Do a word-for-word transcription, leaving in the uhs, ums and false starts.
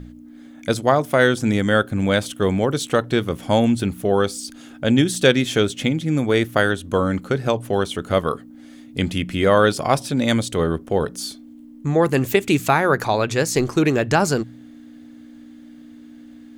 As wildfires in the American West grow more destructive of homes and forests, a new study shows changing the way fires burn could help forests recover. M T P R's Austin Amestoy reports. More than fifty fire ecologists, including a dozen